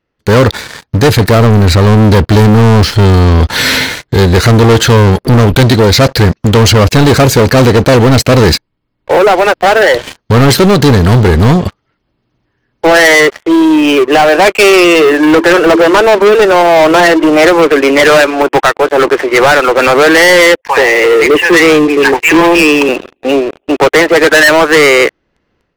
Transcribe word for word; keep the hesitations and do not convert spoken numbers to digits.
Peor, defecaron en el salón de plenos, eh, eh, dejándolo hecho un auténtico desastre. Don Sebastián Lijarce, alcalde, ¿qué tal? Buenas tardes. Hola, buenas tardes. Bueno, esto no tiene nombre, ¿no? Pues sí, la verdad que lo que lo que más nos duele no, no es el dinero, porque el dinero es muy poca cosa lo que se llevaron. Lo que nos duele es pues, el hecho de indignación y impotencia que tenemos de,